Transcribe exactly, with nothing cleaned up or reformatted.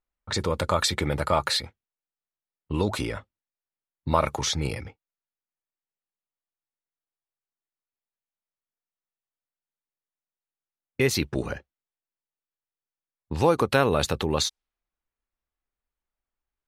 kaksituhattakaksikymmentäkaksi. Lukija Markus Niemi. Esipuhe. Voiko tällaista tulla?